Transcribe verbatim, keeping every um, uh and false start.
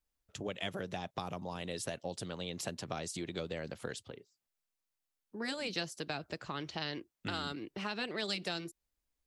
to whatever that bottom line is that ultimately incentivized you to go there in the first place? Really just about the content. Mm-hmm. Um, haven't really done